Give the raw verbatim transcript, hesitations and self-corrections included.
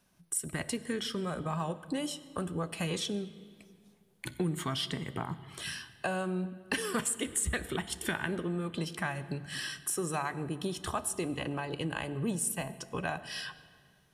Sabbatical schon mal überhaupt nicht und Workation unvorstellbar. Ähm, was gibt es denn vielleicht für andere Möglichkeiten zu sagen, wie gehe ich trotzdem denn mal in ein Reset oder